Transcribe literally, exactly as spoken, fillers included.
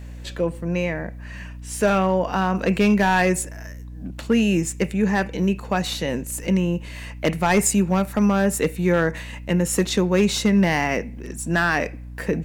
go from there. So um, again, guys, please, if you have any questions, any advice you want from us, if you're in a situation that is not